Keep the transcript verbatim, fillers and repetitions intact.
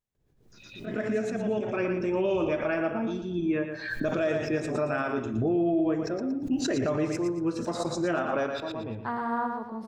Para criança é boa, a praia não tem onda, é a praia da Bahia, da praia da criança entrar na água de boa, então não sei, talvez você possa considerar a praia do Flamengo. Ah, vou